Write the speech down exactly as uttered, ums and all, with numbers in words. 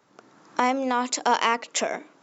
I'm not an actor.